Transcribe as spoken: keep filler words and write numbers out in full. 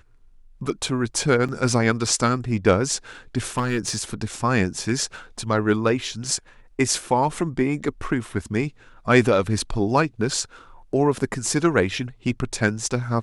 But to return, as I understand he does, defiances for defiances to my relations is far from being a proof with me either of his politeness or of the consideration he pretends to have